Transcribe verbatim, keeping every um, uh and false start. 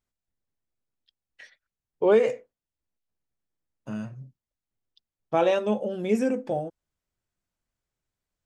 Oi, ah, valendo um mísero ponto.